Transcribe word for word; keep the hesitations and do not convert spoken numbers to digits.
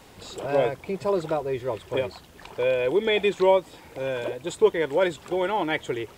Uh, right. Can you tell us about these rods, please? Yeah. Uh, we made these rods uh, just looking at what is going on actually.